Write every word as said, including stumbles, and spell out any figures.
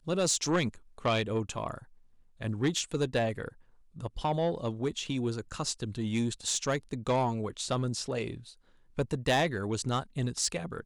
"Let us drink," cried O-Tar, and reached for the dagger, the pommel of which he was accustomed to use to strike the gong which summoned slaves. But the dagger was not in its scabbard.